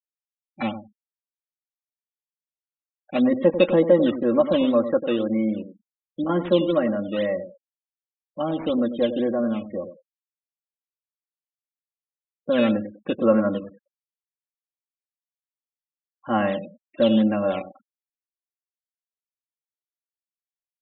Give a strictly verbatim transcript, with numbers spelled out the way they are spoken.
ああ、めちゃくちゃ買いたいんですけど、まさに今おっしゃったように、マンション住まいなんで、マンションの日焼けでダメなんですよ。ダメなんです。ちょっとダメなんです。はい。残念ながら。